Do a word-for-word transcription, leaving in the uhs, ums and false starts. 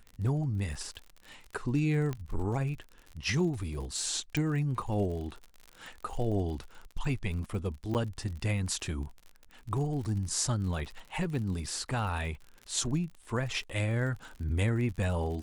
No mist. Clear, bright, jovial, stirring cold. Cold, piping for the blood to dance to. Golden sunlight, heavenly sky, sweet fresh air, merry bells.